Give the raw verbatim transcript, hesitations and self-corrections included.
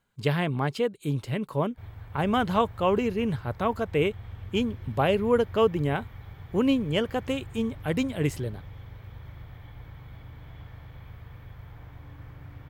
ᱡᱟᱦᱟᱸᱭ ᱢᱟᱪᱮᱫ ᱤᱧ ᱴᱷᱮᱱ ᱠᱷᱚᱱ ᱟᱭᱢᱟ ᱫᱷᱟᱣ ᱠᱟᱹᱣᱰᱤ ᱨᱤᱱ ᱦᱟᱛᱟᱣ ᱠᱟᱛᱮ ᱤᱧ ᱵᱟᱭ ᱨᱩᱣᱟᱹᱲ ᱠᱟᱣᱫᱤᱧᱟ ᱩᱱᱤ ᱧᱮᱞ ᱠᱟᱛᱮ ᱤᱧ ᱟᱹᱰᱤᱧ ᱟᱹᱲᱤᱥ ᱞᱮᱱᱟ ᱾